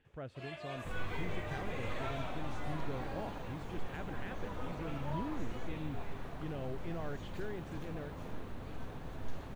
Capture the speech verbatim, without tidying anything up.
Precedence on who's accountable for when things do go wrong. These just haven't happened. These are new in, you know, in our experiences, in our